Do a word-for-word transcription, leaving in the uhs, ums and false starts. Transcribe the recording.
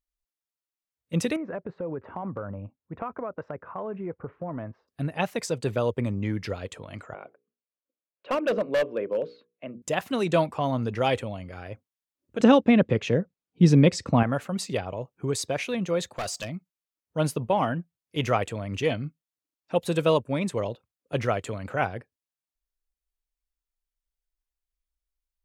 In today's episode with Tom Burney, we talk about the psychology of performance and the ethics of developing a new dry tooling craft. Tom doesn't love labels, and definitely don't call him the dry tooling guy. But to help paint a picture, he's a mixed climber from Seattle who especially enjoys questing, runs The Barn, a dry tooling gym, helped to develop Wayne's World, a dry tooling crag,